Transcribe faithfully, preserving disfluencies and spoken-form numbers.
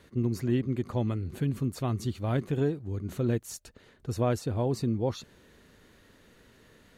ums Leben gekommen. fünfundzwanzig weitere wurden verletzt. Das Weiße Haus in Washington